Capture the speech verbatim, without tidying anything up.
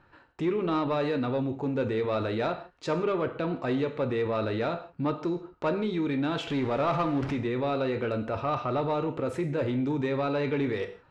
ತಿರುನಾವಾಯ ನವಮುಕುಂದ ದೇವಾಲಯ, ಚಮ್ರವಟ್ಟಂ ಅಯ್ಯಪ್ಪ ದೇವಾಲಯ ಮತ್ತು ಪನ್ನಿಯೂರಿನ ಶ್ರೀ ವರಾಹಮೂರ್ತಿ ದೇವಾಲಯಗಳಂತಹ ಹಲವಾರು ಪ್ರಸಿದ್ಧ ಹಿಂದೂ ದೇವಾಲಯಗಳಿವೆ.